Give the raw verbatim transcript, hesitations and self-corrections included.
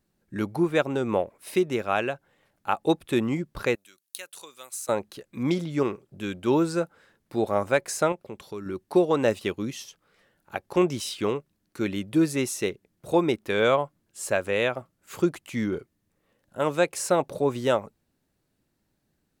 Le gouvernement fédéral a obtenu près de quatre-vingt-cinq millions de doses pour un vaccin contre le coronavirus, à condition que les deux essais prometteurs s'avèrent fructueux. Un vaccin provient